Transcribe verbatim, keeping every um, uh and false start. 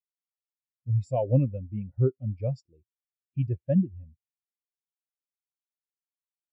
When he saw one of them being hurt unjustly, he defended him.